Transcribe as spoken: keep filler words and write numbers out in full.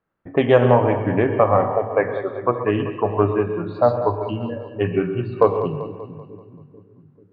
Elle est également régulée par un complexe protéique composé de syntrophine et de dystrophine.